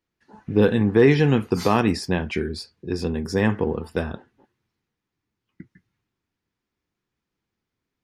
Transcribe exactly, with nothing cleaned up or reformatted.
"The Invasion of the Body Snatchers" is an example of that.